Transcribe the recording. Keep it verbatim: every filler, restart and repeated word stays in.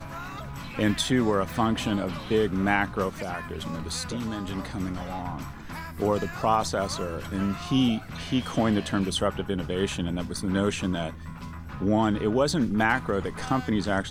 and two were a function of big macro factors, you know, the steam engine coming along, or the processor. And he he coined the term disruptive innovation, and that was the notion that, one, it wasn't macro, that companies actually